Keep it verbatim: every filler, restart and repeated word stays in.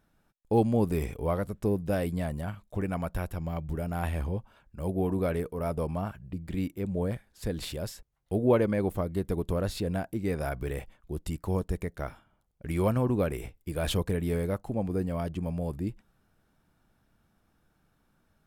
Ũmũthĩ wa gatatũ thaa inyanya kũrĩ na matata ma mbura na heho, noguo ũrugarĩ ũrathoma digrii ĩmwe Celsius. Ũguo arĩa megũbangĩte gũtwara ciana igethambĩre gũtikũhotekeka. Riũa na ũrugarĩ igacokereria wega kuma mũthenya wa Jumamothi